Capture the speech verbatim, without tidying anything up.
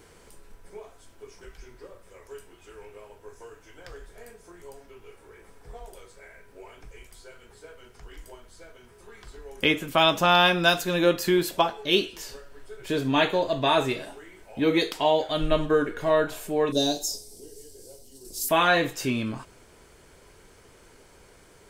Plus, prescription drug coverage with zero dollar preferred generics and free home delivery. Call us at one eight seven seven, three one seven, three zero. Eighth and final time. That's going to go to spot eight, which is Michael Abazia. You'll get all unnumbered cards for that five team.